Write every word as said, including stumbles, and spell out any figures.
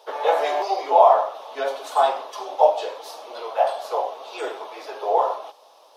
Every room you are, you have to find two objects in the bed. So here it could be the door.